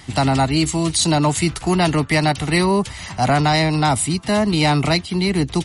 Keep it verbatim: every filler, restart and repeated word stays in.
Antananarivo tsy nanao fitokoana ireo mpianatra ireo raha navita ny andraikiny ireo